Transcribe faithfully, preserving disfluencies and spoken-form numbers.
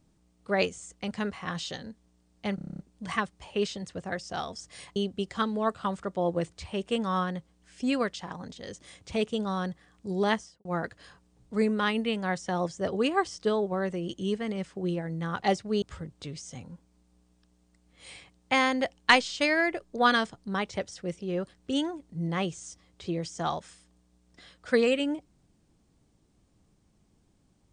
grace and compassion and have patience with ourselves. We become more comfortable with taking on fewer challenges, taking on less work, reminding ourselves that we are still worthy even if we are not, as we producing. And I shared one of my tips with you, being nice to yourself, creating